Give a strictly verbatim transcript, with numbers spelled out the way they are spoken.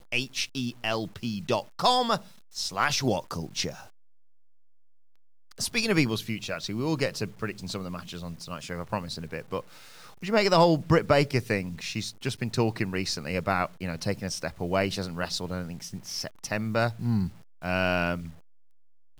H-E-L-P dot com slash what culture. Speaking of Evil's future, actually, we will get to predicting some of the matches on tonight's show, I promise, in a bit. But what do you make of the whole Britt Baker thing? She's just been talking recently about, you know, taking a step away. She hasn't wrestled anything since September. Mm. Um,